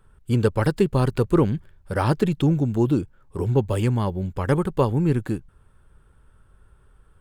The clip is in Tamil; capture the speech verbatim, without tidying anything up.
இந்த படத்தை பார்த்தப்புறம் ராத்திரி தூங்கும்போது ரொம்ப பயமாவும் படபடப்பாவும் இருக்கு.